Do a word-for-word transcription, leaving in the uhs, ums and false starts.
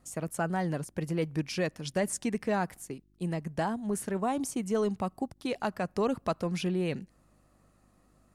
рационально распределять бюджет, ждать скидок и акций. Иногда мы срываемся и делаем покупки, о которых потом жалеем.